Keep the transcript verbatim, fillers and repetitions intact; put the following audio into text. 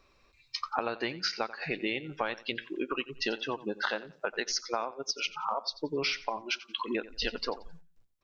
Allerdings lag Hellen weitgehend vom übrigen Territorium getrennt als Exklave zwischen habsburgisch-spanisch kontrollierten Territorien.